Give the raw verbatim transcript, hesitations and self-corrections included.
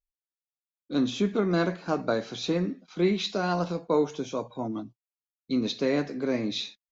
In supermerk hat by fersin Frysktalige posters opholden, yn de stêd Grins.